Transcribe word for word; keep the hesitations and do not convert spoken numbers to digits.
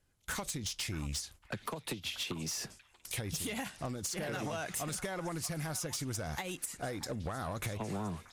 Cottage cheese. A cottage cheese. Katie. Yeah. On a scale, yeah, that of, works. On a scale of one to ten, how sexy was that? Eight. Eight. Oh, wow. Okay. Oh, wow.